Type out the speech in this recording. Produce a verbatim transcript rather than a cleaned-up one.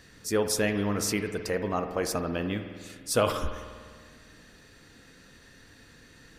It's the old saying, we want a seat at the table, not a place on the menu. So